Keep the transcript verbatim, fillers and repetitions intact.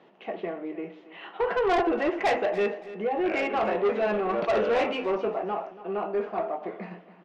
catch and release. How come ah, today's kite is like this? The other day not like this one, no. But it's very deep also, but not not this kind of topic.